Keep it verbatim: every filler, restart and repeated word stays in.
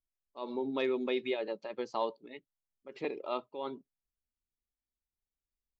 और मुंबई मुंबई भी आ जाता है फिर साउथ में। बट फिर अ, कौन।